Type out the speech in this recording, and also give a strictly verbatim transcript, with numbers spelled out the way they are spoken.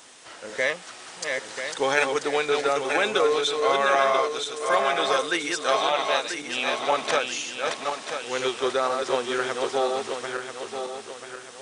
Okay? Yeah, okay. Go ahead and put the windows down. The windows are, uh, the front windows at least, are automatic, meaning it's one touch. Windows go down on its own, you don't have to hold.